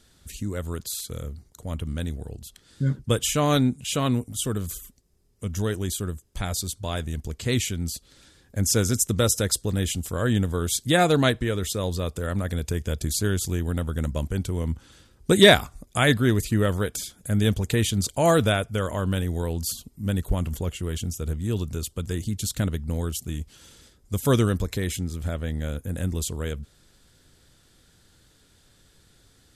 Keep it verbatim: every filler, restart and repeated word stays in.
Hugh Everett's uh, Quantum Many Worlds. Yeah. But Sean Sean sort of adroitly sort of passes by the implications and says it's the best explanation for our universe. Yeah, there might be other selves out there. I'm not going to take that too seriously. We're never going to bump into them. But yeah, I agree with Hugh Everett, and the implications are that there are many worlds, many quantum fluctuations that have yielded this, but they, he just kind of ignores the the further implications of having a, an endless array of